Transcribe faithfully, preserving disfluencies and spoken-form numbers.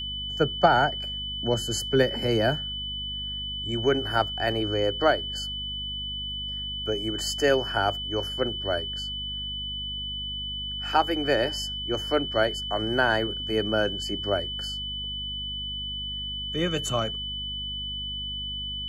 the back was to split here, you wouldn't have any rear brakes, but you would still have your front brakes. Having this, your front brakes are now the emergency brakes. The other type